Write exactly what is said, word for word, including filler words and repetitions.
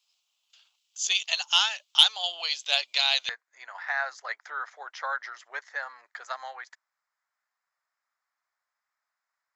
See, and I I'm always that guy that, you know, has like three or four chargers with him because I'm always